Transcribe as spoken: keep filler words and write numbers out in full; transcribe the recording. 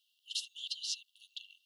What's the matter, Sam Pendleton?